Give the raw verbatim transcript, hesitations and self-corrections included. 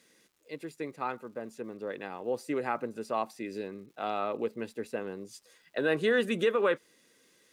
interesting time for Ben Simmons right now. We'll see what happens this offseason uh, with Mister Simmons. And then here's the giveaway.